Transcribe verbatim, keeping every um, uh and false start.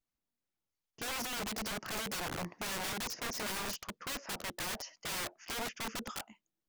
Geben Sie mir bitte den Präsidenten, wie ein Landesfunktionales Strukturfabrikat der Pflegestufe drei.